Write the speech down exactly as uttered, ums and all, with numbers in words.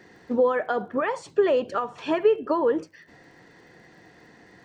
wore a breastplate of heavy gold